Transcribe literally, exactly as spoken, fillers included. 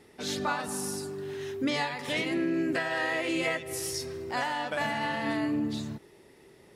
Spaß, mir Grinde jetzt erwähnt.